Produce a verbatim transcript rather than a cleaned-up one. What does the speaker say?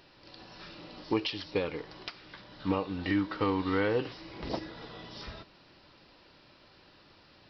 Which is better, Mountain Dew Code Red